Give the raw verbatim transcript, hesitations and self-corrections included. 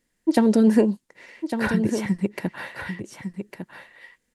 이 정도는, 이 정도는. 과하지 않을까? 과하지 않을까?